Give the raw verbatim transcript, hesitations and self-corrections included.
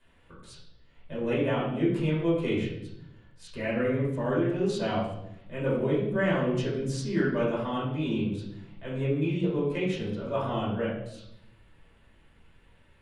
and laid out new camp locations, scattering them farther to the south and avoiding ground which had been seared by the Han beams and the immediate locations of the Han wrecks.